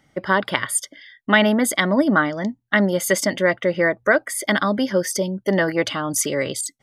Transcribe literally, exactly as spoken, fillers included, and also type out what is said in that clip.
podcast. My name is Emily Milan. I'm the Assistant Director here at Brooks, and I'll be hosting the Know Your Town series.